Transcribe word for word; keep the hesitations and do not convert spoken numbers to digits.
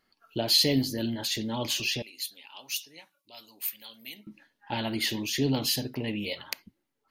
L'ascens del nacionalsocialisme a Àustria va dur finalment a la dissolució del Cercle de Viena.